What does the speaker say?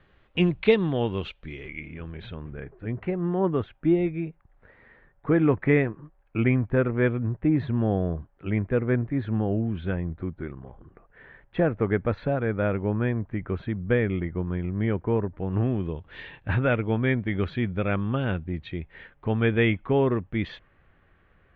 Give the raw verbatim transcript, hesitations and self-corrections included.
In che modo spieghi, io mi sono detto, in che modo spieghi quello che l'interventismo, l'interventismo usa in tutto il mondo? Certo che passare da argomenti così belli come il mio corpo nudo ad argomenti così drammatici come dei corpi